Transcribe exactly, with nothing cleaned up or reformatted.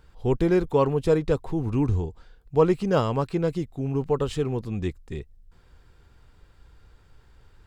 হোটেলের কর্মচারীটা খুব রূঢ়, বলে কিনা আমাকে নাকি কুমড়োপটাশের মতো দেখতে।